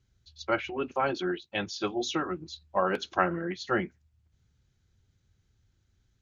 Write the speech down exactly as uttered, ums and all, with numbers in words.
Special advisors and civil servants are its primary strength.